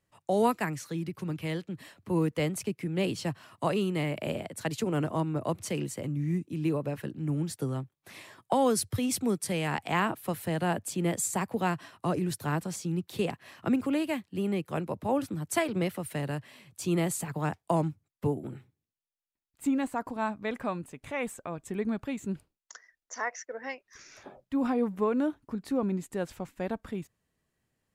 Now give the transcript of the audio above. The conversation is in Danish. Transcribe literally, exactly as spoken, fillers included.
overgangsrite, kunne man kalde den, på danske gymnasier, og en af, af traditionerne om optagelse af nye elever, i hvert fald nogle steder. Årets prismodtager er forfatter Tina Sakura og illustrator Signe Kjær. Og min kollega Lene Grønborg Poulsen har talt med forfatter Tina Sakura om bogen. Tina Sakura, velkommen til Kreds, og tillykke med prisen. Tak skal du have. Du har jo vundet Kulturministeriets forfatterpris.